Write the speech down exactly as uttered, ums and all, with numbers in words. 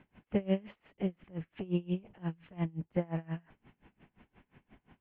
This is the V of Vendetta.